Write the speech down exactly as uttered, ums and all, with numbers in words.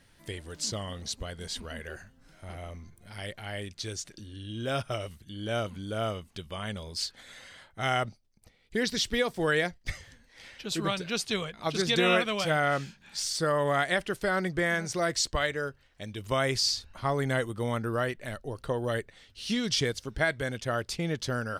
favorite songs by this writer. Um, I I just love, love, love Divinyls. Um, here's the spiel for you. Just run, t- just do it. I'll just, just get do it out of the way. Um, so uh, after founding bands like Spider and Device, Holly Knight would go on to write uh, or co-write huge hits for Pat Benatar, Tina Turner,